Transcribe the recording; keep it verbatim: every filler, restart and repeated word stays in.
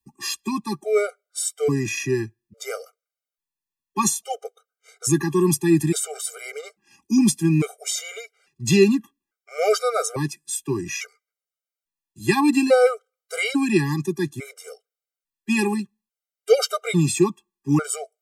Что такое стоящее дело? Поступок, за которым стоит ресурс времени, умственных усилий, денег, можно назвать стоящим. Я выделяю три варианта таких дел. Первый – то, что принесет пользу